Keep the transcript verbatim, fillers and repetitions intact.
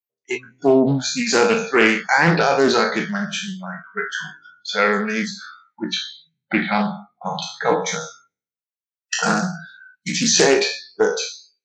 in forms, these other three, and others I could mention like ritual ceremonies, which become part of culture. Uh, it is said that